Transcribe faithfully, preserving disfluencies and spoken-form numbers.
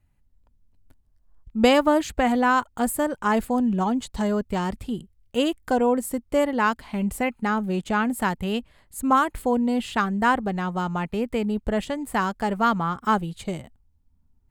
બે વર્ષ પહેલાં અસલ આઇફોન લોન્ચ થયો ત્યારથી એક કરોડ સિત્તેર લાખ હેન્ડસેટના વેચાણ સાથે સ્માર્ટફોનને શાનદાર બનાવવા માટે તેની પ્રશંસા કરવામાં આવી છે.